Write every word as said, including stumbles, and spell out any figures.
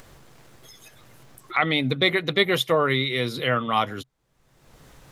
I mean, the bigger the bigger story is Aaron Rodgers.